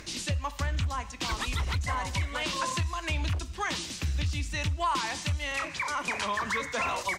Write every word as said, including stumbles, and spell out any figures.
She said my friends like to call me exotic and lame. I said my name is the Prince. Then she said why? I said man, I don't know, I'm just a hell of